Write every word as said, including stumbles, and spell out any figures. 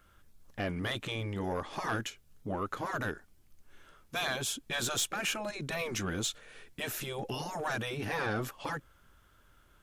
and making your heart work harder. This is especially dangerous if you already have heart